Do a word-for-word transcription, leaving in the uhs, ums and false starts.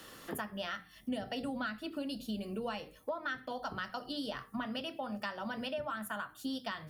จากเนี้ยเหนือไปดูมาร์กที่พื้นอีกทีหนึ่งด้วยว่ามาร์กโต๊ะกับมาร์กเก้าอี้อ่ะมันไม่ได้ปนกันแล้วมันไม่ได้วางสลับที่กัน